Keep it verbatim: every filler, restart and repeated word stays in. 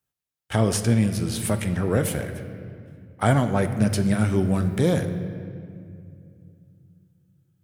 Palestinians is fucking horrific. I don't like Netanyahu one bit.